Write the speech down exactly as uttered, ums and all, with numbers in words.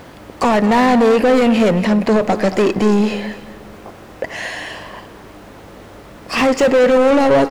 ก่อนหน้านี้ก็ยังเห็นทำตัวปกติดีใครจะไปรู้แล้วว่า